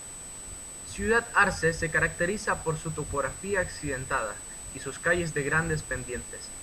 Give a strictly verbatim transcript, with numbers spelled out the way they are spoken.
Ciudad Arce se caracteriza por su topografía accidentada y sus calles de grandes pendientes.